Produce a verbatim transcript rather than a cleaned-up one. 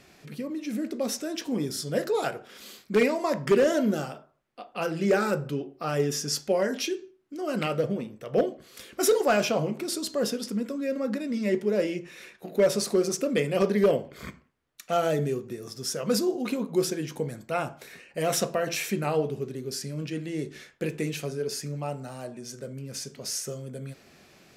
Porque eu me divirto bastante com isso, né? Claro, ganhar uma grana aliado a esse esporte não é nada ruim, tá bom? Mas você não vai achar ruim porque os seus parceiros também estão ganhando uma graninha aí por aí com, com essas coisas também, né, Rodrigão? Ai, meu Deus do céu. Mas o, o que eu gostaria de comentar é essa parte final do Rodrigo, assim, onde ele pretende fazer assim uma análise da minha situação e da minha...